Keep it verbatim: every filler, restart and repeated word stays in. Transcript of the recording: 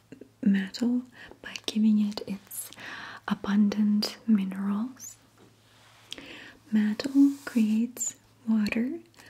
metal by giving it its abundant minerals. Metal creates water